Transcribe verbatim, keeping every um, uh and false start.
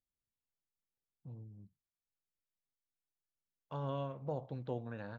อืม เออบอกตรงๆเลยนะ